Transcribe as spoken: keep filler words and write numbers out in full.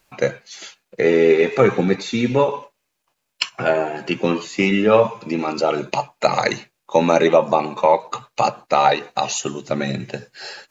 E poi come cibo eh, ti consiglio di mangiare il pad thai. Come arriva a Bangkok, pad thai assolutamente.